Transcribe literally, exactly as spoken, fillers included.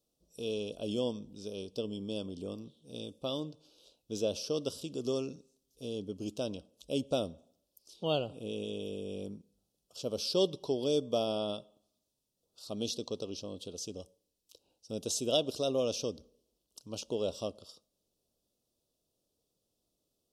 היום זה יותר מ-מאה מיליון פאונד, וזה השוד הכי גדול בבריטניה, אי פעם. וואלה. עכשיו, השוד קורה בחמש דקות הראשונות של הסדרה. זאת אומרת, הסדרה היא בכלל לא על השוד, מה שקורה אחר כך.